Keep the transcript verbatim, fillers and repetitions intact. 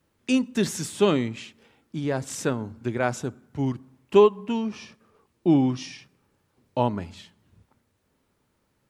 intercessões e ação de graça por todos os homens.